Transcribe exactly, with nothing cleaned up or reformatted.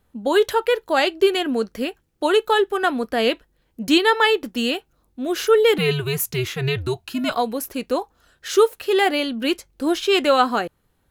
বৈঠকের কয়েকদিনের মধ্যে পরিকল্পনা মোতাবেক ডিনামাইট দিয়ে মুশুল্লি রেলওয়ে স্টেশনের দক্ষিণে অবস্থিত শুভখিলা রেলব্রিজ ধসিয়ে দেওয়া হয়।